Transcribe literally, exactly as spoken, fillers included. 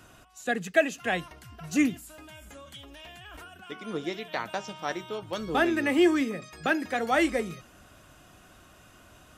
Surgical strike जी। लेकिन भैया जी Tata safari तो बंद हो बंद नहीं हुई है, बंद करवाई गई है।